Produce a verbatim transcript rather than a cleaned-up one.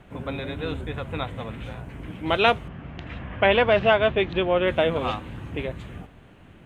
वो बंदे रहते हैं, उसके हिसाब से नाश्ता बनता है। मतलब पहले पैसे अगर फिक्स डिपॉजिट टाइप होगा, ठीक है।